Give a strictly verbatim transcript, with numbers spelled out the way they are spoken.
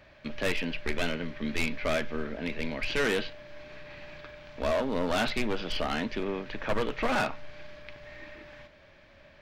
limitations prevented him from being tried for anything more serious. Well, Lasky was assigned to, to cover the trial.